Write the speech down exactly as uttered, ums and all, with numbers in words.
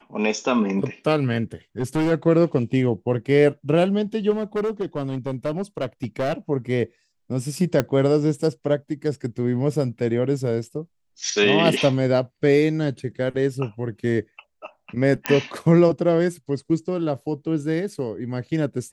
honestamente. Totalmente, estoy de acuerdo contigo, porque realmente yo me acuerdo que cuando intentamos practicar, porque no sé si te acuerdas de estas prácticas que tuvimos anteriores a esto, no, Sí, hasta me da pena checar eso, porque me tocó la otra vez, pues justo la foto es de eso, imagínate,